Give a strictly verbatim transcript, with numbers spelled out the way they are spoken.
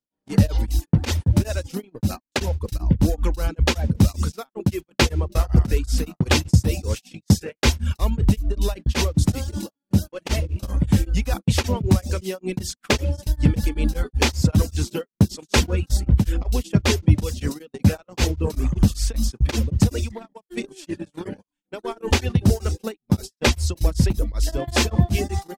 you're everything that I dream about, talk about, walk around and brag about. Cause I don't give a damn about what they say, what he say or she say. I'm addicted like drugs to your love. But hey, you got me strung like I'm young and it's crazy. You're making me nervous, I don't deserve this, I'm Swayze. I wish I could be, but you really got a hold on me with your sex appeal. I'm telling you how I feel, shit is real. Now I don't really want to play myself, so I say to myself, self, get a grip